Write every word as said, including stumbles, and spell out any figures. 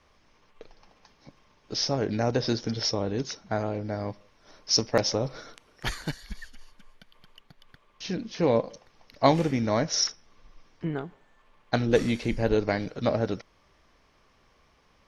So, now this has been decided, and I am now Suppressor. do, you, do you know what? I'm going to be nice. No. And let you keep head of the bank, not head of the